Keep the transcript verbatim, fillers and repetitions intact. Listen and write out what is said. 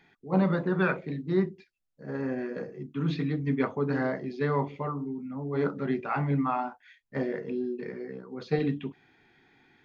وانا بتابع في البيت الدروس اللي ابني بياخدها، ازاي اوفر له ان هو يقدر يتعامل مع وسائل التكنولوجيا